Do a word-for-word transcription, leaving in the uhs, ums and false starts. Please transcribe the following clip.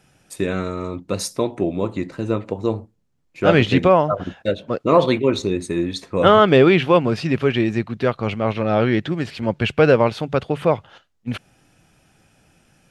C'est un passe-temps pour moi qui est très important. Tu Ah, vois, mais je avec la dis pas, hein. guitare, le clash. Moi- Non, non, je rigole, c'est c'est juste Non, quoi. mais oui, je vois, moi aussi, des fois, j'ai les écouteurs quand je marche dans la rue et tout, mais ce qui m'empêche pas d'avoir le son pas trop fort. Une